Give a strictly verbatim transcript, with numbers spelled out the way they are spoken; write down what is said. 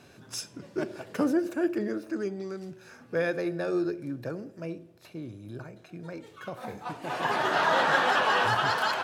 Because it's taking us to England, where they know that you don't make tea like you make coffee.